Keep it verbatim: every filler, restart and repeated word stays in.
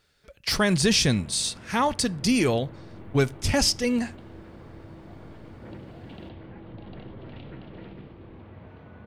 Transitions. How to deal with testing